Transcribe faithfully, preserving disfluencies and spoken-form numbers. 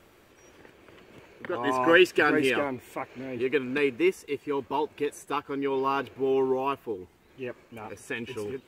We've got oh, this grease gun grease here. Gun, fuck me. You're going to need this if your bolt gets stuck on your large bore rifle. Yep, no. Essential. It's,